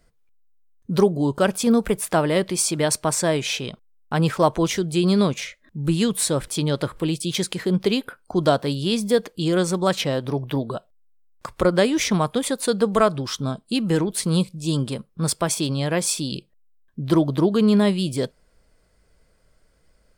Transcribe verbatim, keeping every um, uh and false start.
Другую картину представляют из себя спасающие. Они хлопочут день и ночь, бьются в тенетах политических интриг, куда-то ездят и разоблачают друг друга. К продающим относятся добродушно и берут с них деньги на спасение России. Друг друга ненавидят.